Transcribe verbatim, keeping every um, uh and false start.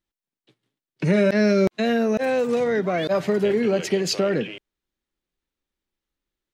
Hello, hello, everybody. Without further ado, let's get it started.